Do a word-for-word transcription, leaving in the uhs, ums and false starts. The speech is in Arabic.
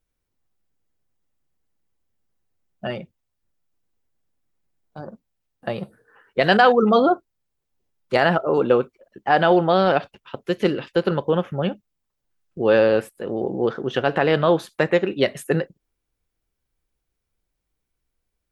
ايوه، ايوه، أيوة. يعني انا اول مره، يعني انا أول- لو انا اول مره رحت حطيت ال... حطيت المكرونه في الميه و... و... وشغلت عليها النار وسبتها تغلي، يعني استنى.